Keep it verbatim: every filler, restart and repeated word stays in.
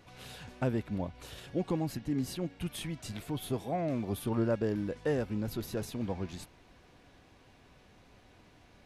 avec moi. On commence cette émission tout de suite. Il faut se rendre sur le label R, une association d'enregistrement